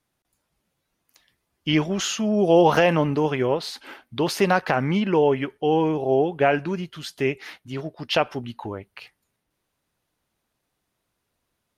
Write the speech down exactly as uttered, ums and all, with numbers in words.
Iruzur horren ondorioz, dozenaka milioi euro galdu dituzte diru-kutxa publikoek.